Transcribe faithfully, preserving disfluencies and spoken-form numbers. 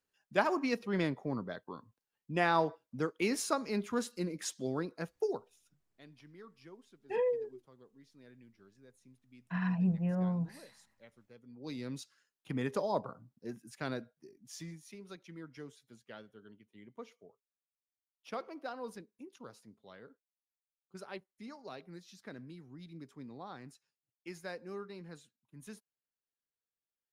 That would be a three-man cornerback room. Now, there is some interest in exploring a fourth. And Jameer Joseph is a kid that we've talked about recently out of New Jersey. That seems to be the, the next guy on the list after Devin Williams committed to Auburn. It's, it's kind of it seems like Jameer Joseph is a guy that they're going to continue to push for. Chuck McDonald is an interesting player because I feel like, and it's just kind of me reading between the lines, is that Notre Dame has consistently